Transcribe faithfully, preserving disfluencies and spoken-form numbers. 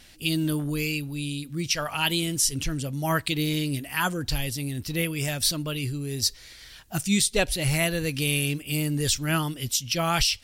in the way we reach our audience in terms of marketing and advertising. And today we have somebody who is a few steps ahead of the game in this realm. It's Josh